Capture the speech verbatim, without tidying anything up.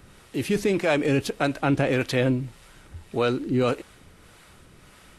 If you think I'm anti-Eritrean, well, you are